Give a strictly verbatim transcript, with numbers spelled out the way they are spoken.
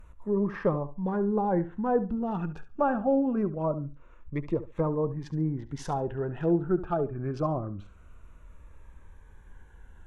Grusha, my life, my blood, my holy one! Mitya fell on his knees beside her and held her tight in his arms.